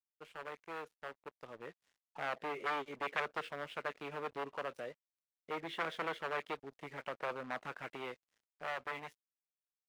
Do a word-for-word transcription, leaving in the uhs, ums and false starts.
তো সবাইকে সলভ করতে হবে। আহ, তো এই এই বেকারত্ব সমস্যাটা কিভাবে দূর করা যায় এই বিষয়ে আসলে সবাইকে বুদ্ধি খাটাতে হবে, মাথা খাটিয়ে ব্রেন